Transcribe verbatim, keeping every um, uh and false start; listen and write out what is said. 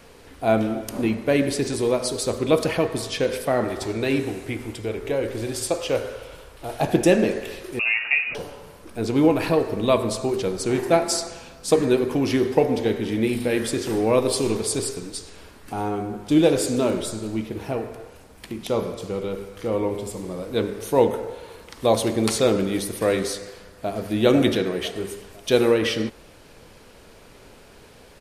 um, need babysitters, all that sort of stuff. We'd love to help as a church family to enable people to be able to go, because it is such a uh, epidemic. And so we want to help and love and support each other. So if that's something that would cause you a problem to go because you need babysitter or other sort of assistance, um, do let us know so that we can help each other to be able to go along to something like that. Yeah, Frog, last week in the sermon, used the phrase uh, of the younger generation, of generation